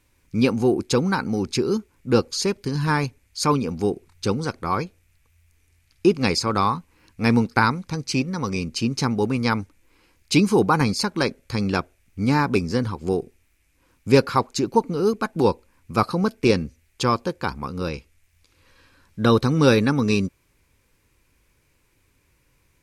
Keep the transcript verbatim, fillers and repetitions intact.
Nhiệm vụ chống nạn mù chữ được xếp thứ hai sau nhiệm vụ chống giặc đói. Ít ngày sau đó, ngày tám tháng chín năm một nghìn chín trăm bốn mươi lăm, Chính phủ ban hành sắc lệnh thành lập Nha Bình Dân Học vụ. Việc học chữ quốc ngữ bắt buộc và không mất tiền cho tất cả mọi người. Đầu tháng mười năm một nghìn